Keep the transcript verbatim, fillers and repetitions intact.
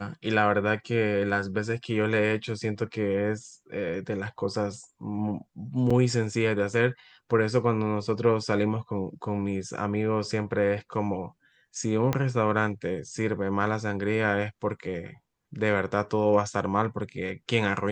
y la verdad que las veces que yo le he hecho siento que es eh, de las cosas mu- muy sencillas de hacer. Por eso cuando nosotros salimos con, con mis amigos siempre es como si un restaurante sirve mala sangría es porque de verdad todo va a estar mal porque quien arruina